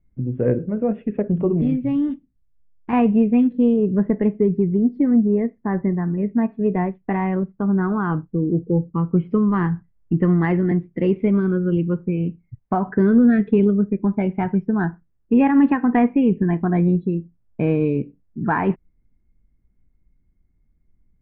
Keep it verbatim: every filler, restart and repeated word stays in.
do zero. Mas eu acho que isso é com todo mundo. Dizem, é, dizem que você precisa de vinte e um dias fazendo a mesma atividade para ela se tornar um hábito, o corpo acostumar. Então, mais ou menos três semanas ali você focando naquilo, você consegue se acostumar. E geralmente acontece isso, né? Quando a gente é, vai